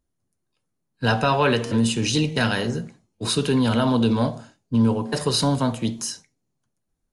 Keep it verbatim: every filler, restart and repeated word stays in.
La parole est à Monsieur Gilles Carrez, pour soutenir l'amendement numéro quatre cent vingt-huit.